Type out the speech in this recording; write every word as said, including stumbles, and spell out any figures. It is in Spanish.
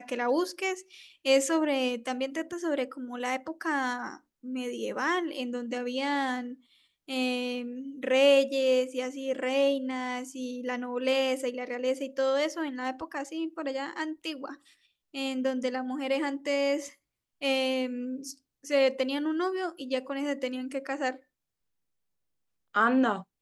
que la busques. Es sobre también trata sobre como la época medieval, en donde habían, em, reyes y así, reinas, y la nobleza y la realeza y todo eso en la época así por allá antigua, en donde las mujeres antes em, s- se tenían un novio y ya con ese tenían que casar. Anda.